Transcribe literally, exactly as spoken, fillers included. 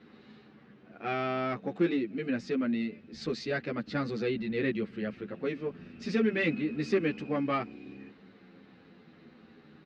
Uh, kwa kweli mimi nasema ni sosi yake ama chanzo zaidi ni Radio Free Africa. Kwa hivyo sisemi mengi, niseme tu kwamba